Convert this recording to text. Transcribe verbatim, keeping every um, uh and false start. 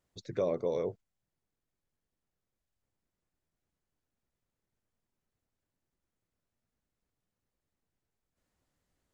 Just a gargoyle.